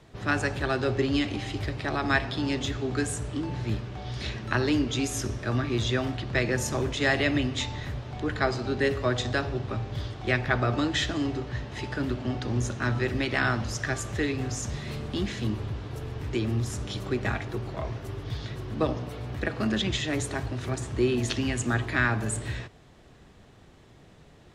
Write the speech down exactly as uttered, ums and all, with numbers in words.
Faz aquela dobrinha e fica aquela marquinha de rugas em V. Além disso, é uma região que pega sol diariamente por causa do decote da roupa e acaba manchando, ficando com tons avermelhados, castanhos, enfim, temos que cuidar do colo. Bom, para quando a gente já está com flacidez, linhas marcadas,